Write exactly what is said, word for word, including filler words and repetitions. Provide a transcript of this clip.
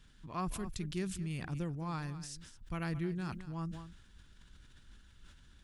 have offered to give me other wives, but I do not want